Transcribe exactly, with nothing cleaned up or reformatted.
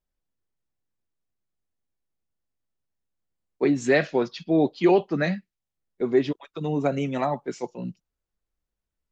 Pois é, pô, tipo Kyoto, né? Eu vejo muito nos animes lá, o pessoal falando.